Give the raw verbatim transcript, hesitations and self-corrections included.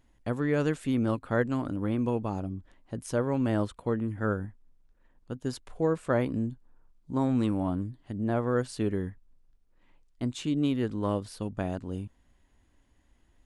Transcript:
Every other female cardinal in Rainbow Bottom had several males courting her, but this poor, frightened, lonely one had never a suitor, and she needed love so badly.